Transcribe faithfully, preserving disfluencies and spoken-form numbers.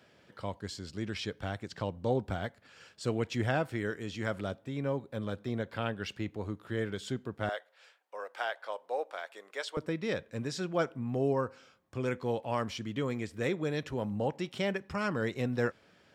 Caucus's leadership pack. It's called Bold PAC. So what you have here is you have Latino and Latina Congress people who created a super PAC or a PAC called Bold PAC. And guess what they did? And this is what more political arms should be doing, is they went into a multi-candidate primary in their